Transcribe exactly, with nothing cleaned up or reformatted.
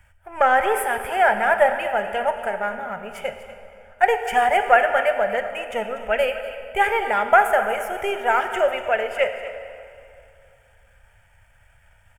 મારી સાથે અનાદરની વર્તણૂક કરવામાં આવી છે અને જ્યારે પણ મને મદદની જરૂર પડે ત્યારે લાંબા સમય સુધી રાહ જોવી પડે છે.